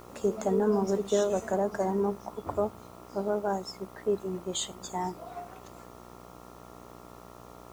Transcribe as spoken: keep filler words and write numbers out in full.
bakita no mu buryo bagaragaramo kuko baba bazi kwirimbisha cyane